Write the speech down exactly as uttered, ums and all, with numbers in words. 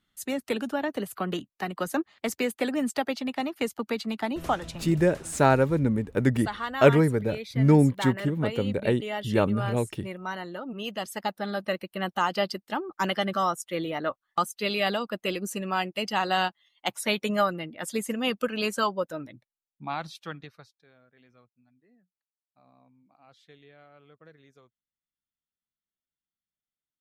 SBS Telugu ద్వారా తెలుసుకోండి. దానికోసం ఎస్బీఎస్ తెలుగు ఇన్స్టా పేజీని కానీ ఫేస్బుక్ పేజీని కానీ ఫాలో చేయండి. చీదా సారవ నుమిద్ అదుగి అరోయివద నోంగ్ చుకివ మతంద ఐ యామ్న హరావుకి నిర్మాణంలో మీ దర్శకత్వంలో తెరకెక్కిన తాజా చిత్రం అనగనగా ఆస్ట్రేలియాలో. ఆస్ట్రేలియాలో ఒక తెలుగు సినిమా అంటే చాలా ఎక్సైటింగ్ గా ఉందండి. అసలు ఈ సినిమా ఎప్పుడు release అవబోతోందండి? March twenty first release అవుతుందండి. ఆస్ట్రేలియాలో కూడా రిలీజ్ అవుతుంది.